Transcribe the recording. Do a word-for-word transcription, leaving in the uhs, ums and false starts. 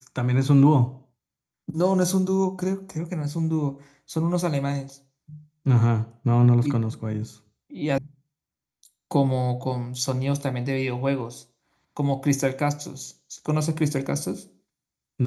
También es un dúo. No, no es un dúo, creo, creo que no es un dúo. Son unos alemanes. Ajá, no, no los Y, conozco a ellos. y a- como con sonidos también de videojuegos. Como Crystal Castles. ¿Conoces Crystal Castles?